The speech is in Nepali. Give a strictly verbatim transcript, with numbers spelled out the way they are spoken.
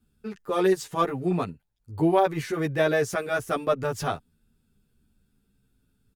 कलेज फर वुमन गोवा विश्वविद्यालयसँग सम्बद्ध छ।